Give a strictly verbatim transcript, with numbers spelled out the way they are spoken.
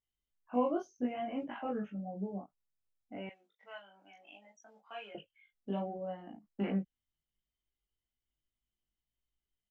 هو بُص، يعني أنت حُر في الموضوع، آآ بتبقى يعني إيه، الإنسان مُخيّر لو الإن